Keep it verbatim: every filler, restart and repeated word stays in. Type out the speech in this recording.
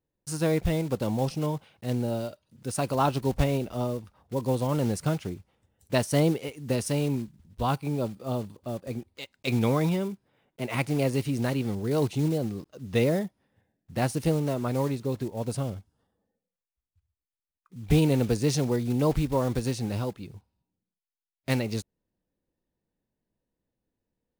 necessary pain, but the emotional and the the psychological pain of what goes on in this country. That same that same blocking of of, of ignoring him and acting as if he's not even real human there. That's the feeling that minorities go through all the time. Being in a position where you know people are in position to help you, and they just